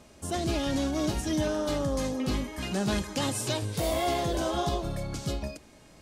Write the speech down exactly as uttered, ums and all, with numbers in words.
Namaskar.